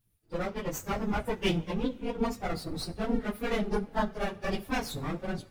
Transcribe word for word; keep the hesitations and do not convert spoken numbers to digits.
Creo que el Estado más de veinte mil firmas para solicitar un referéndum contra el tarifazo. Otras